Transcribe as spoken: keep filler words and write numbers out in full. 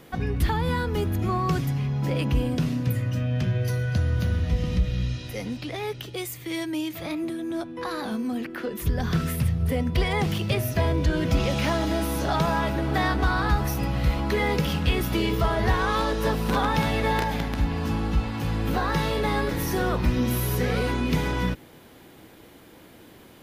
Abenteuer mit Mut beginnt. Denn Glück ist für mich, wenn du nur einmal kurz lachst. Denn Glück ist, wenn du dir keine Sorgen mehr machst. Glück ist die vor lauter Freude weinen zum Singen.